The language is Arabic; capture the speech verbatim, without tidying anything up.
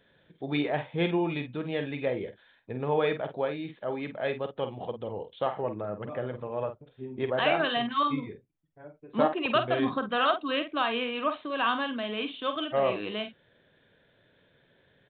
وبيأهله للدنيا اللي جايه، ان هو يبقى كويس او يبقى يبطل مخدرات. صح ولا بتكلم في غلط؟ يبقى ده ايوه، لان هو ممكن يبطل مخدرات ويطلع يروح سوق العمل ما يلاقيش شغل فيلاقي.